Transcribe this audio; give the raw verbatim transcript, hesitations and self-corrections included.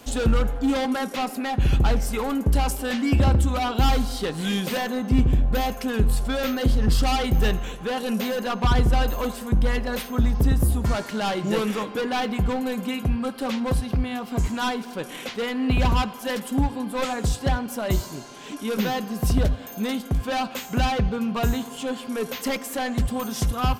und ihr um etwas mehr als die unterste Liga zu erreichen. Ich werde die Battles für mich entscheiden, während ihr dabei seid, euch für Geld als Polizist zu verkleiden. Und Beleidigungen gegen Mütter muss ich mir verkneifen, denn ihr habt selbst Hurensohn als Sternzeichen. Ihr werdet hier nicht verbleiben, weil ich euch mit Text an die Todesstrafe